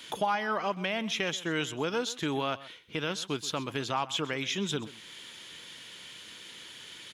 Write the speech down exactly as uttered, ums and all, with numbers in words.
Choir of Manchester is with us to uh, hit us with some of his observations and